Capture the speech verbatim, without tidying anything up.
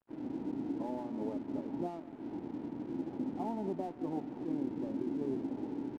on the website. Now, I want to go back to the whole percentage thing, because